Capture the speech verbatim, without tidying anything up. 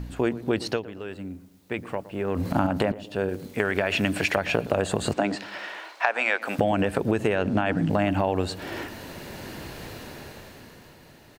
So we, we'd still be losing big crop yield, uh, damage to irrigation infrastructure, those sorts of things. Having a combined effort with our neighbouring landholders